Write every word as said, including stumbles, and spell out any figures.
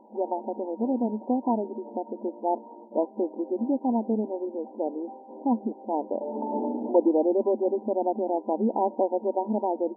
جوان‌ها به نظر دانشگاه فرهنگی پیشرفت کشور را شکل‌گیری تمدن نوین اسلامی تأسیس کرد. مدیرعامل بنیاد کرامت رضوی از آغاز بهره‌برداری